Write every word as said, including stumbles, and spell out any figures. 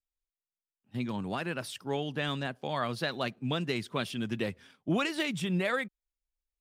Hang on. Why did I scroll down that far? I was at like Monday's question of the day. What is a generic